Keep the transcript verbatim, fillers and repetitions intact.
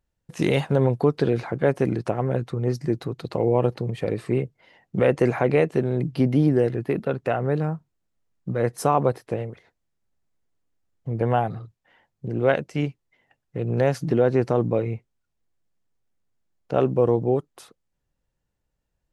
دلوقتي احنا من كتر الحاجات اللي اتعملت ونزلت وتطورت ومش عارف ايه، بقت الحاجات الجديدة اللي تقدر تعملها بقت صعبة تتعمل. بمعنى دلوقتي الناس دلوقتي طالبة ايه؟ طالبة روبوت